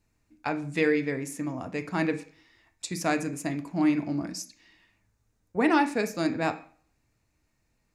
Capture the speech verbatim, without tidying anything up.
are very, very similar. They're kind of two sides of the same coin almost. When I first learned about